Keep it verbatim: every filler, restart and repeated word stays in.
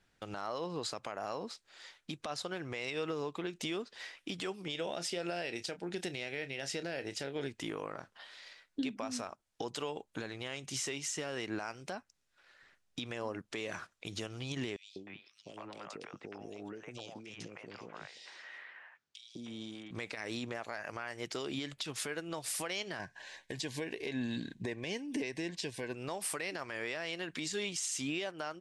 estacionados, o sea, parados, y paso en el medio de los dos colectivos y yo miro hacia la derecha porque tenía que venir hacia la derecha del colectivo, ¿verdad? ¿Qué Ujú. pasa? Otro, la línea veintiséis se adelanta y me golpea y yo ni le vi Uy, cuando me golpeó, tipo, me doble como como diez diez metros metros por por ahí. ahí. Y me caí, me arra- me arañé todo y el chofer no frena. El chofer, el demente, este, el chofer no frena, me ve ahí en el piso y sigue andando.